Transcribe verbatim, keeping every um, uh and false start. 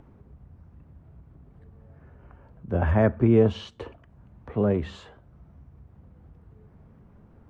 The happiest place.